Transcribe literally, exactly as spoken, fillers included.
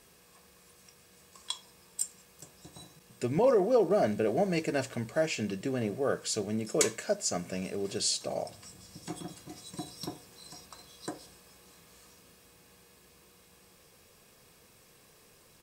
The motor will run, but it won't make enough compression to do any work, so when you go to cut something, it will just stall.